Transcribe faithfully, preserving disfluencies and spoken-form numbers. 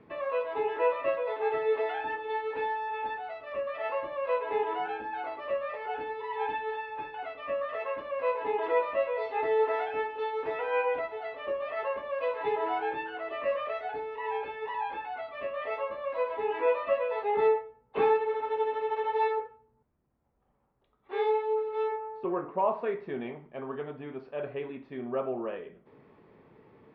So we're in cross A tuning, and we're going to do this Ed Haley tune, Rebel Raid.